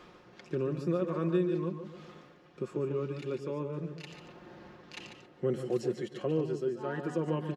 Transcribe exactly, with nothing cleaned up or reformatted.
Genau, wir müssen einfach anlehnen, ne? Bevor die Leute hier gleich sauer werden. Meine Frau sieht natürlich toll aus, jetzt sage ich das auch mal.